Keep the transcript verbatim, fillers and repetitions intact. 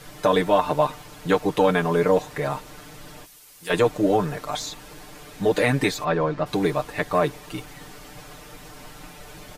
Tämä oli vahva, joku toinen oli rohkea ja joku onnekas. Mut entisajoilta tulivat he kaikki.